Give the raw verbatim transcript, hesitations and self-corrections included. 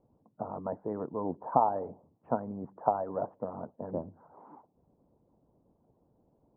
uh, my favorite little Thai, Chinese Thai restaurant. And okay.